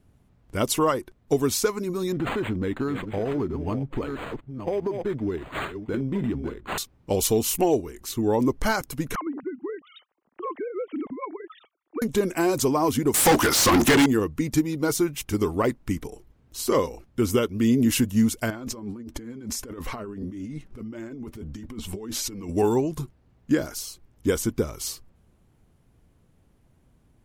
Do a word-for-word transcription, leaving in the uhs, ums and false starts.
That's right. Over seventy million decision makers all in one place. All the big wigs, then medium wigs. Also small wigs who are on the path to becoming big wigs. LinkedIn Ads allows you to focus on getting your B two B message to the right people. So, does that mean you should use ads on LinkedIn instead of hiring me, the man with the deepest voice in the world? Yes. Yes, it does.